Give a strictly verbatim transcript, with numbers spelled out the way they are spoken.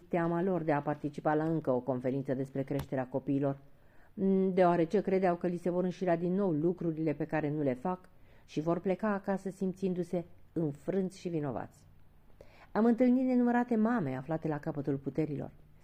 teama lor de a participa la încă o conferință despre creșterea copiilor, deoarece credeau că li se vor înșira din nou lucrurile pe care nu le fac și vor pleca acasă simțindu-se înfrânți și vinovați. Am întâlnit nenumărate mame aflate la capătul puterilor.